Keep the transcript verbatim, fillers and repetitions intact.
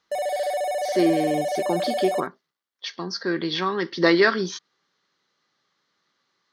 c'est, c'est compliqué, quoi. Je pense que les gens... Et puis d'ailleurs, ici,